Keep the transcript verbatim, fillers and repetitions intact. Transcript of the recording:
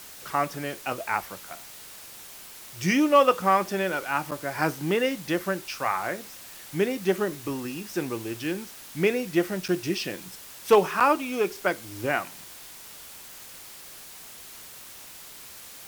continent of Africa. Do you know the continent of Africa has many different tribes, many different beliefs and religions, many different traditions? So how do you expect them